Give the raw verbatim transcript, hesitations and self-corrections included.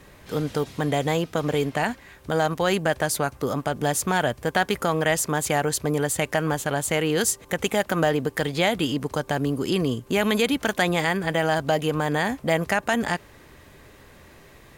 untuk mendanai pemerintah melampaui batas waktu empat belas Maret, tetapi Kongres masih harus menyelesaikan masalah serius ketika kembali bekerja di ibu kota minggu ini. Yang menjadi pertanyaan adalah bagaimana dan kapan akan